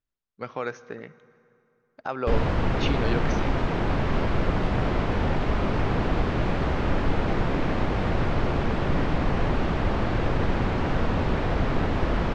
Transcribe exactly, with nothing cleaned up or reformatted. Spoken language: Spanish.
Mejor este, hablo chino, yo qué sé.